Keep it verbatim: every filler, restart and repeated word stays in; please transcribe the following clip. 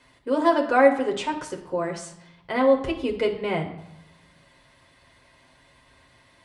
You will have a guard for the trucks, of course, and I will pick you good men.